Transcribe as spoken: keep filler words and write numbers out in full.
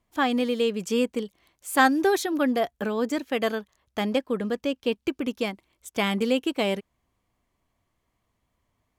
ഫൈനലിലെ വിജയത്തിൽ സന്തോഷം കൊണ്ട് റോജർ ഫെഡറർ തൻ്റെ കുടുംബത്തെ കെട്ടിപ്പിടിക്കാൻ സ്റ്റാൻഡിലേക്ക് കയറി.